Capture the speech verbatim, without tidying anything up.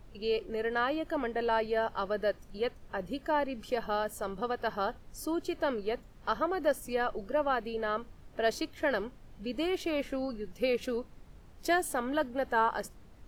ये निर्णायकमण्डलाय अवदत् यत् अधिकारिभ्यः सम्भवतः सूचितं यत् अहमदस्य उग्रवादीनां प्रशिक्षणं विदेशेषु युद्धेषु च संलग्नता अस्ति।